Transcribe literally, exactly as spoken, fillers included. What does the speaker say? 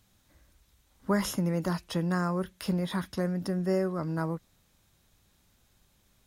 Well i ni fynd adre nawr cyn i'r rhaglen fynd yn fyw am naw